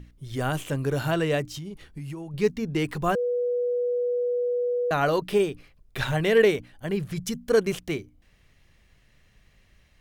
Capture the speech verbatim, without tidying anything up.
या संग्रहालयाची योग्य ती देखभाल काळोखे, घाणेरडे आणि विचित्र दिसते.